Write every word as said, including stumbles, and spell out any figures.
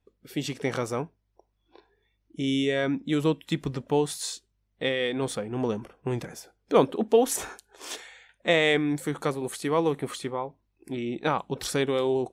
fingir que tem razão. E, um, e os outros tipos de posts, é, não sei, não me lembro, não interessa. Pronto, o post é, foi por causa do festival, houve aqui um festival. E, ah, o terceiro é o